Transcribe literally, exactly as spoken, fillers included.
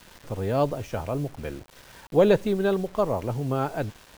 في الرياض الشهر المقبل، والتي من المقرر لهما